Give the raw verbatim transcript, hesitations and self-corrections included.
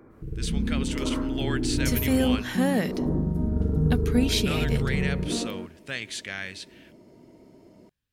This one comes to us from Lord seventy-one. To feel heard, appreciated. Another great episode. Thanks, guys.